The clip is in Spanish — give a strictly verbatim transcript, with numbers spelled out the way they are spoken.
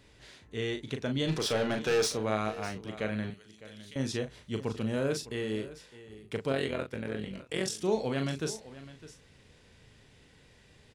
Eh, y que también, pues obviamente esto va a implicar en el nivel de inteligencia y oportunidades eh, que pueda llegar a tener el niño. Esto, obviamente, es